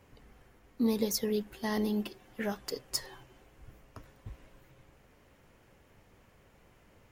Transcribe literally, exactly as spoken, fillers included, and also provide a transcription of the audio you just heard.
Military planning erupted.